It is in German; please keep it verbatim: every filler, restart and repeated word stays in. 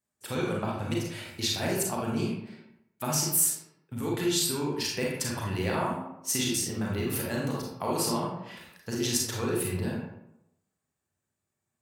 toll und macht mal mit. Ich weiß jetzt aber nie, was jetzt wirklich so spektakulär sich jetzt in meinem Leben verändert, außer dass ich es toll finde,